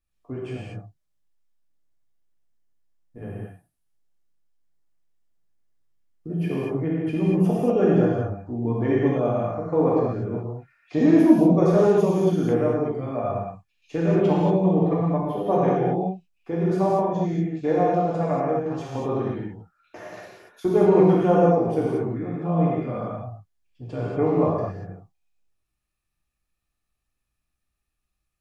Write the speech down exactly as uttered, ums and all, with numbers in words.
그렇죠. 예. 그렇죠. 그게 지금은 속도전이잖아요. 그 뭐 네이버나 카카오 같은 데도 계속 뭔가 새로운 서비스를 내다 보니까 제대로 점검도 못하고 막 쏟아내고 걔들 사업 방식이 내가 잘 안 되면 다시 걷어들이고 수백억을 투자하다가 없애버리고 이런 상황이니까 진짜 그런 것 같아요.